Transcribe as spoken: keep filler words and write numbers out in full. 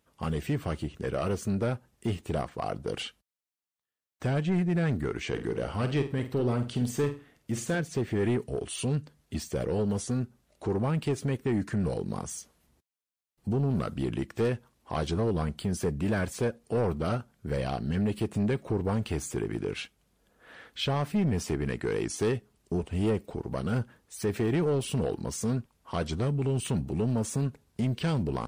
Hanefi fakihleri arasında ihtilaf vardır. Tercih edilen görüşe göre hac etmekte olan kimse, ister seferi olsun, ister olmasın, kurban kesmekle yükümlü olmaz. Bununla birlikte, hacda olan kimse dilerse orada veya memleketinde kurban kestirebilir. Şafii mezhebine göre ise, udhiye kurbanı, seferi olsun olmasın, hacda bulunsun bulunmasın, imkan bulan